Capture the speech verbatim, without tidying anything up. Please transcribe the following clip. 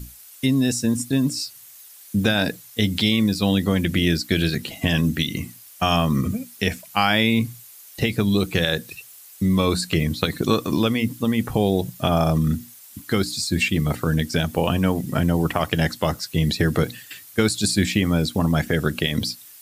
in this instance that a game is only going to be as good as it can be. Um, mm-hmm. If I take a look at most games, like l- let me let me pull um, Ghost of Tsushima for an example. I know I know we're talking Xbox games here, but Ghost of Tsushima is one of my favorite games.